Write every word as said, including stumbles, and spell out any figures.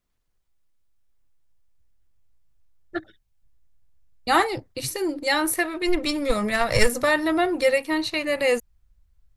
Yani işte yani sebebini bilmiyorum ya. Ezberlemem gereken şeyleri